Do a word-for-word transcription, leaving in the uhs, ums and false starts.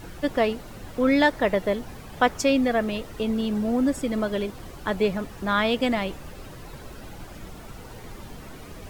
കൈ, ഉള്ള കടതൽ, പച്ചൈ നിറമേ എന്നീ മൂന്ന് സിനിമകളിൽ അദ്ദേഹം നായകനായി.